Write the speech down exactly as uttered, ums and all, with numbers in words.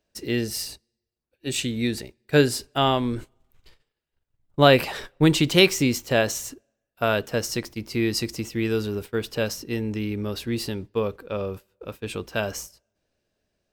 is is she using? Because um, like when she takes these tests, uh, test sixty-two, sixty-three, those are the first tests in the most recent book of official tests.